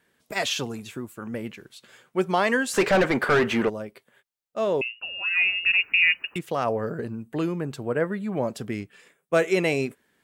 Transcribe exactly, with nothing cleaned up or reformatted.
especially true for majors. With minors, they kind of encourage you to like, oh, flower and bloom into whatever you want to be. But in a